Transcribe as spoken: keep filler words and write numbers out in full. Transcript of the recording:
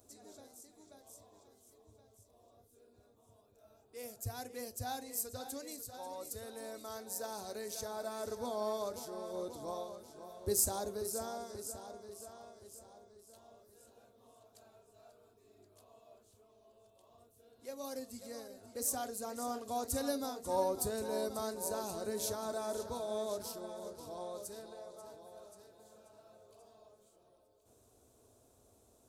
بهتر بهتر این صدا تو نیست. قاتل من زهر شرربار شد به سر بزن. یه بار دیگه به سر زنان. قاتل من قاتل من زهر شرربار شد. قاتل